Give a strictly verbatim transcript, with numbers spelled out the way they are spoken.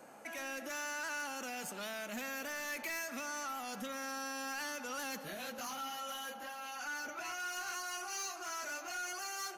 كدار صغر ركفات بابلت